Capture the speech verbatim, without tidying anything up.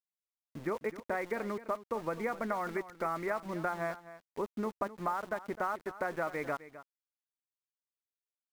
ਜੋ ਇੱਕ ਟਾਈਗਰ ਨੂੰ ਸਭ ਤੋਂ ਵਧੀਆ ਬਣਾਉਣ ਵਿੱਚ ਕਾਮਯਾਬ ਹੁੰਦਾ ਹੈ, ਉਸ ਨੂੰ ਪਚਮਾਰ ਦਾ ਖਿਤਾਬ ਦਿੱਤਾ ਜਾਵੇਗਾ।